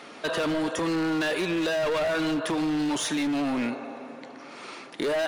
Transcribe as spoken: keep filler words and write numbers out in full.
تموتن إلا وأنتم مسلمون. يا